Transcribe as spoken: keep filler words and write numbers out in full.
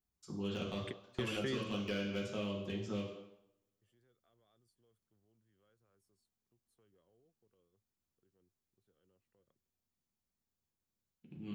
So, wo ich einfach Kombination von geilem Wetter und Dings habe. Hier steht halt, aber alles läuft gewohnt wie weiter. Heißt das Flugzeuge auch? Oder, ich meine, muss ja einer steuern. Mhm.